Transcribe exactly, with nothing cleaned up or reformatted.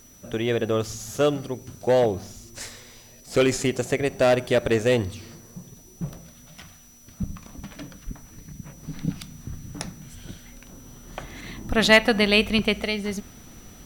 Vereador Sandro Gomes. Solicita a secretária que apresente. Projeto de Lei trinta e três